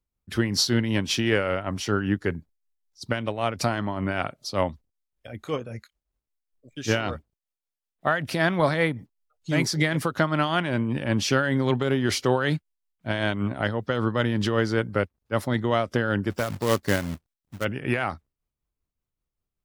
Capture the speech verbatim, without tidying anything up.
between Sunni and Shia, I'm sure you could spend a lot of time on that. So I could, I could, for yeah. sure. All right, Ken. Well, hey, thanks again for coming on and, and sharing a little bit of your story. And I hope everybody enjoys it, but definitely go out there and get that book. And, but yeah,